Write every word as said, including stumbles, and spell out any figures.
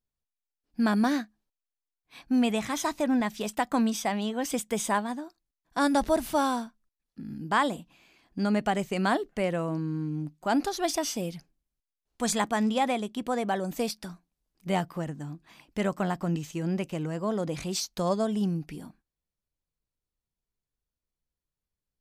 Mamá, ¿me dejas hacer una fiesta con mis amigos este sábado? Anda, porfa. Vale, no me parece mal, pero ¿cuántos vais a ser? Pues la pandilla del equipo de baloncesto. De acuerdo, pero con la condición de que luego lo dejéis todo limpio.